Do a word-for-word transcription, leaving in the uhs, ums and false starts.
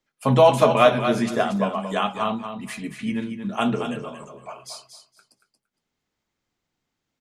Von dort verbreitete sich der Anbau nach Japan, die Philippinen und andere Länder Europas.